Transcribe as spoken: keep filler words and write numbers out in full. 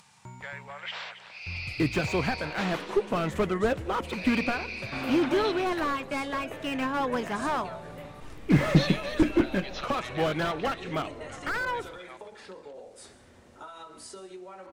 It just so happened I have coupons for the Red Lobster, cutie pie. You do realize that light-skinned hoe is a hoe. Hush, boy, now watch your mouth. Um, so you want to